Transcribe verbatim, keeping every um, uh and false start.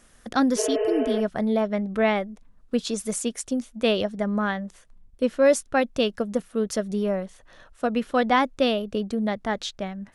But on the sitting day of unleavened bread, which is the sixteenth day of the month, they first partake of the fruits of the earth, for before that day they do not touch them.